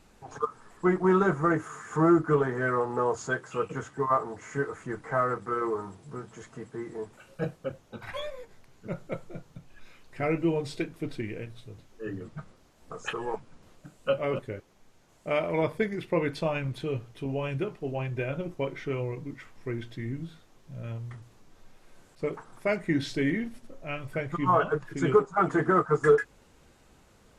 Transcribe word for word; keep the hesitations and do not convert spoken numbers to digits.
We we live very frugally here on North Six, so I just go out and shoot a few caribou and we'll just keep eating. Caribou on stick for tea, excellent. There you go. That's the one. Okay. Uh, well, I think it's probably time to, to wind up or wind down. I'm quite sure which phrase to use. Um, so thank you, Steve, and thank you, Mark. It's a good time to go because the